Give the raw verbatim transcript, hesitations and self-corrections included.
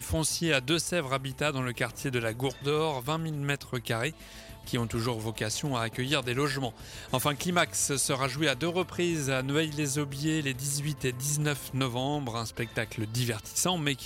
foncier à Deux-Sèvres Habitat dans le quartier de la Gourde d'Or, vingt mille mètres carrés qui ont toujours vocation à accueillir des logements. Enfin, Climax sera joué à deux reprises à Noailles-les-Aubiers les dix-huit et dix-neuf novembre, un spectacle divertissant mais qui